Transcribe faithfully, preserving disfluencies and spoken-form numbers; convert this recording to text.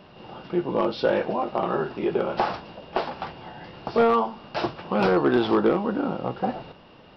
People are going to say, what on earth are you doing? Well, whatever it is we're doing, we're doing it, okay?